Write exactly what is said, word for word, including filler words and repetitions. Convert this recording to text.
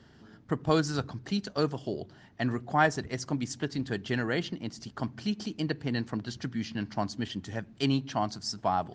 proposes a complete overhaul and requires that Eskom be split into a generation entity completely independent from distribution and transmission to have any chance of survival.